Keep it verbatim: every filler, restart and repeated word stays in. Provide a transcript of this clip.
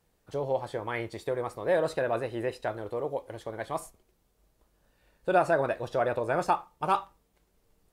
情報発信を毎日しておりますので、よろしければぜひぜひチャンネル登録をよろしくお願いします。それでは最後までご視聴ありがとうございました。また